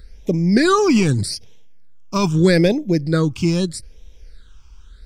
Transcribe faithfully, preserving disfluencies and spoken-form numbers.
the millions of women with no kids